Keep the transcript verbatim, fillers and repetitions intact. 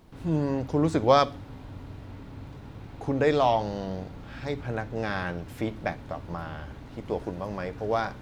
คุณรู้สึกว่าคุณได้ลองให้พนักงานฟีดแบ็กกลับมาที่ตัวคุณบ้างไหมเพราะว่า